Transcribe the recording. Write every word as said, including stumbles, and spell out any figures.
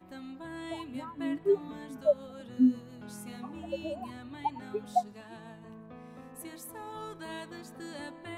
Também me apertam as dores se a minha mãe não chegar, se as saudades te apertam.